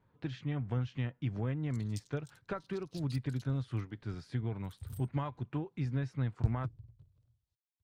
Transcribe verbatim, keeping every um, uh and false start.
вътрешния, външния и военния министър, както и ръководителите на службите за сигурност. От малкото изнесена информация